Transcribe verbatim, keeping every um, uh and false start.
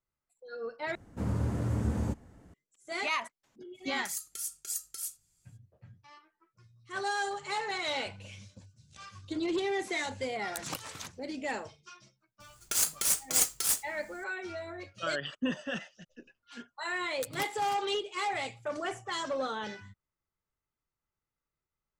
So, every Set? Yes. Yes. Hello, Eric. Can you hear us out there? Where'd he go? Eric, Eric where are you, Eric? Sorry. All right, let's all meet Eric from West Babylon.